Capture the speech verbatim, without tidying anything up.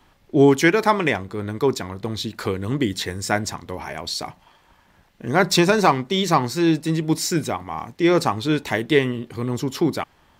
我觉得他们两个能够讲的东西可能比前三场都还要少。你看前三场，第一场是经济部次长嘛，第二场是台电核能处处长，